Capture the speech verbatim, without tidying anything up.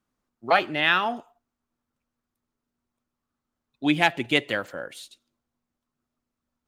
right now, we have to get there first.